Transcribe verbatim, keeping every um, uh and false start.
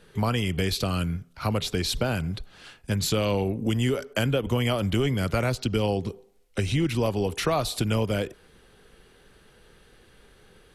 money based on how much they spend. And so when you end up going out and doing that, that has to build a huge level of trust to know that